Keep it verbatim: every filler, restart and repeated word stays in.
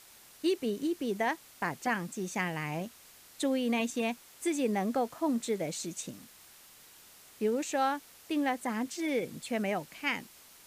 一笔一笔的把账记下来，注意那些自己能够控制的事情。比如说订了杂志你却没有看，